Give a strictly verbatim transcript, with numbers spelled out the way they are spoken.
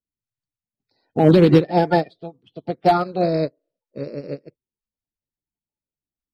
Uno deve dire, eh beh, sto, sto peccando e, e,